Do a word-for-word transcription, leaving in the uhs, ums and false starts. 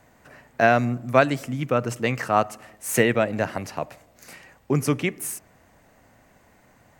ähm, weil ich lieber das Lenkrad selber in der Hand habe. Und so gibt es